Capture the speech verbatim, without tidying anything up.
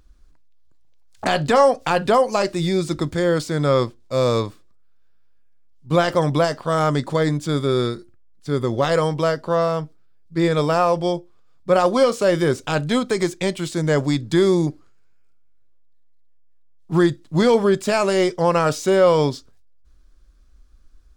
I don't I don't like to use the comparison of of black on black crime equating to the to the white on black crime being allowable. But I will say this. I do think it's interesting that we do re, we'll retaliate on ourselves